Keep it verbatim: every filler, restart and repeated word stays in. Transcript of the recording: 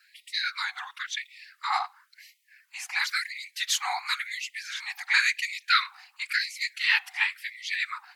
едно и друго точи. А, изглежда идентично, нали, може би за жените, гледайки ни там и как извинки, е, така, какви мъже има.